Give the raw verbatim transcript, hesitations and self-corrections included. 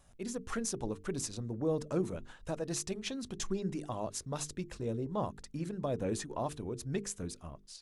It is a principle of criticism the world over that the distinctions between the arts must be clearly marked, even by those who afterwards mix those arts.